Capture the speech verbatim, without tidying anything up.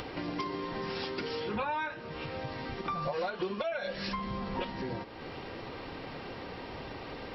吃饭，好，来准备。